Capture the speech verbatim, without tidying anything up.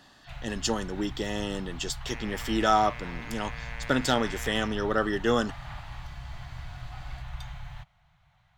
and enjoying the weekend and just kicking your feet up and, you know, spending time with your family or whatever you're doing.